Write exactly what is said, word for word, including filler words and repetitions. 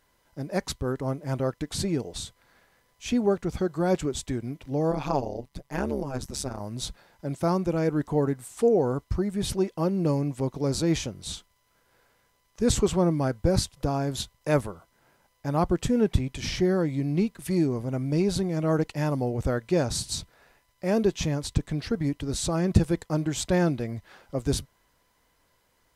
an expert on Antarctic seals. She worked with her graduate student, Laura Howell, to analyze the sounds and found that I had recorded four previously unknown vocalizations. This was one of my best dives ever, an opportunity to share a unique view of an amazing Antarctic animal with our guests, and a chance to contribute to the scientific understanding of this